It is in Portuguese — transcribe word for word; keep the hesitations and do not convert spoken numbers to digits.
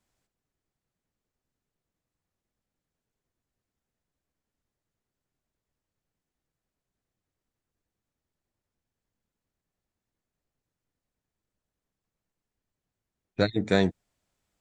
Tem, tem.